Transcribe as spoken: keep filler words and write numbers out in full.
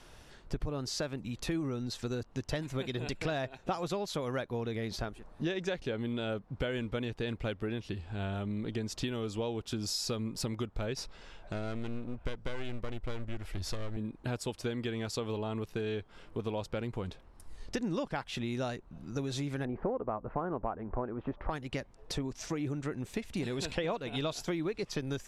to put on seventy-two runs for the, the tenth wicket and declare. That was also a record against Hampshire. Yeah, exactly. I mean, uh, Barry and Bunny at the end played brilliantly um, against Tino as well, which is some some good pace. Um, and ba Barry and Bunny playing beautifully. So I mean, hats off to them getting us over the line with their with the last batting point. Didn't look actually like there was even any thought about the final batting point. It was just trying to get to three hundred fifty, and it was chaotic. You lost three wickets in the